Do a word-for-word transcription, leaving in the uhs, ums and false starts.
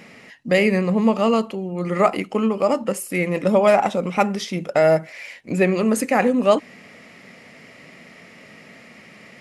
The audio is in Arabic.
باين ان هم غلط والرأي كله غلط، بس يعني اللي هو عشان محدش يبقى زي ما نقول ماسك عليهم غلط.